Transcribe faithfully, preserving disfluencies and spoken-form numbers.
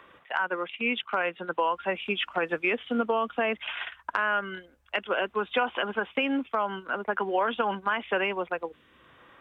Uh, there were huge crowds in the Bogside, huge crowds of youth in the Bogside. Um, it, it was just, it was a scene from, it was like a war zone. My city was like a